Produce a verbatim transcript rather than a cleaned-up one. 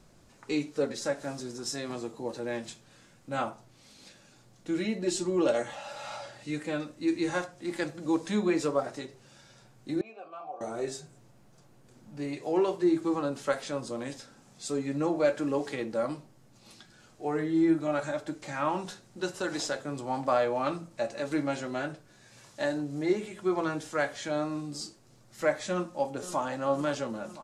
eight thirty-seconds is the same as a quarter inch. Now, to read this ruler, you can you, you have you can go two ways about it. You either memorize the all of the equivalent fractions on it, so you know where to locate them, or you're gonna have to count the thirty seconds one by one at every measurement and make equivalent fractions fraction of the final measurement.